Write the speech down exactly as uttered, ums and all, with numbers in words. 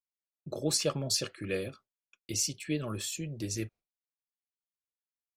Grossièrement circulaire, est située dans le sud des Hébrides.